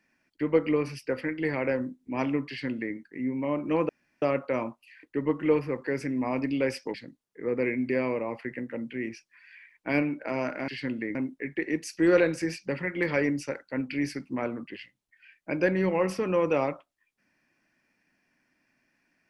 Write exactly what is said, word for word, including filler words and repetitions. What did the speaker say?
tuberculosis definitely had a malnutrition link. You know that uh, tuberculosis occurs in marginalized population, whether India or African countries, and uh, nutrition link. And it, its prevalence is definitely high in countries with malnutrition. And then you also know that